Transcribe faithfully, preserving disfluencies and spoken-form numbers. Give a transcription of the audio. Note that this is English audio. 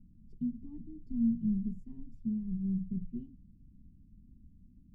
important town in Bisaltia was the Greek